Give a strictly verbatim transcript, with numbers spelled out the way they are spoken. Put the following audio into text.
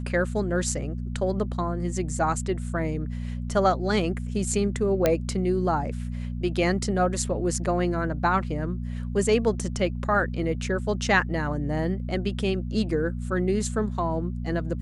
careful nursing told upon his exhausted frame, till at length he seemed to awake to new life, began to notice what was going on about him, was able to take part in a cheerful chat now and then, and became eager for news from home and of the